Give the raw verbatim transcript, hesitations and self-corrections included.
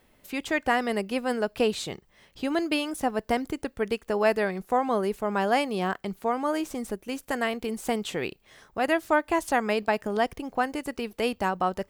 Future time and a given location. Human beings have attempted to predict the weather informally for millennia and formally since at least the nineteenth century. Weather forecasts are made by collecting quantitative data about a